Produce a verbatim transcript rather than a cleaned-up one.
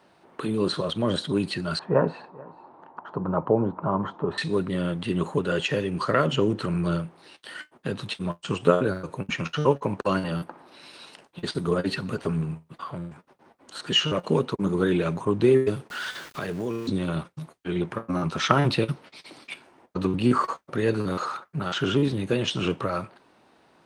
появилась возможность выйти на связь, чтобы напомнить нам, что сегодня день ухода Ачарьи Махараджа. Утром мы эту тему обсуждали на таком очень широком плане. Если говорить об этом, так сказать, широко, то мы говорили о Гурудеве, о его жизни, говорили про Ананта Шанти, о других преданных нашей жизни и, конечно же, про